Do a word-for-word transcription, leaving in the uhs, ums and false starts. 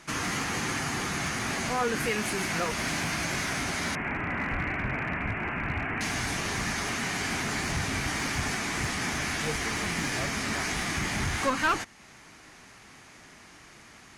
All the fences blocked. Go help.